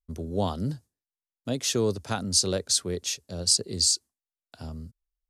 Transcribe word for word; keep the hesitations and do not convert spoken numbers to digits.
Number one, make sure the pattern select switch uh, is um,